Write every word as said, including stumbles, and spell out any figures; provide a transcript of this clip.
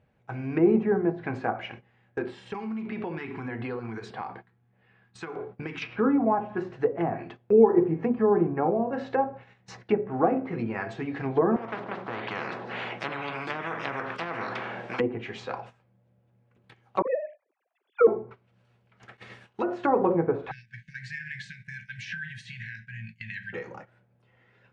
A major misconception that so many people make when they're dealing with this topic. So make sure you watch this to the end, or if you think you already know all this stuff, skip right to the end so you can learn what this mistake is, and you will never, ever, ever make it yourself. Okay, so let's start looking at this topic by examining something that I'm sure you've seen happen in, in everyday life.